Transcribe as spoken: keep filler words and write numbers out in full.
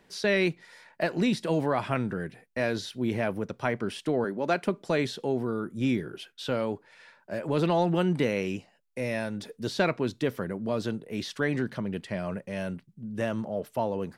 say at least over a hundred, as we have with the Piper story. Well, that took place over years. So uh, it wasn't all in one day, and the setup was different. It wasn't a stranger coming to town and them all following